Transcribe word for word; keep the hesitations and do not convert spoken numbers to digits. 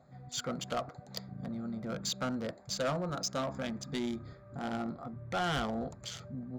scrunched up, and you'll need to expand it. So I want that start frame to be um, about